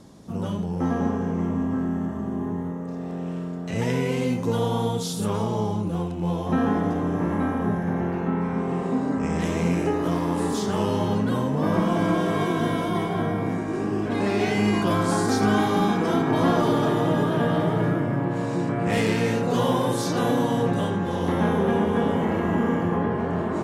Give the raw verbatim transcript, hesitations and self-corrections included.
no more. Ain't gonna snow no more. Ain't gonna snow no more. Ain't gonna snow no more. Ain't gonna snow no more.